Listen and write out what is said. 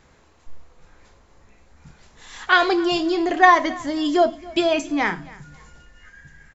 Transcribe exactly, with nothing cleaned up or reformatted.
а мне не нравится ее песня